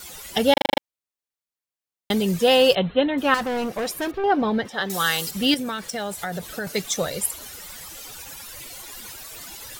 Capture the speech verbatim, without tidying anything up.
Again, ending day, a dinner gathering, or simply a moment to unwind, these mocktails are the perfect choice.